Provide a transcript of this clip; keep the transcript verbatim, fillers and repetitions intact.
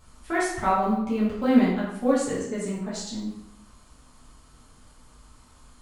First problem, the employment of forces is in question.